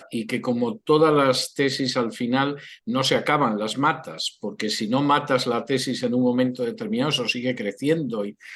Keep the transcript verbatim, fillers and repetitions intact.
y que, como todas las tesis, al final no se acaban, las matas, porque si no matas la tesis en un momento determinado, eso sigue creciendo y